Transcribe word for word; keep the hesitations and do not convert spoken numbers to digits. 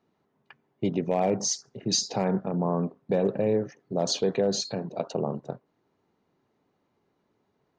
He divides his time among Bel Air, Las Vegas, and Atlanta.